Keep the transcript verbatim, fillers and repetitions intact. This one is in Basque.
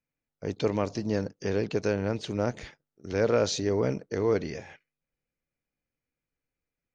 Aitor Martinen erailketaren erantzunak leherrarazi zuen egoera.